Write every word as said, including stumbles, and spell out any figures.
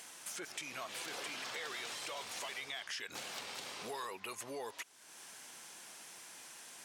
fifteen on fifteen aerial dogfighting action. World of Warplanes.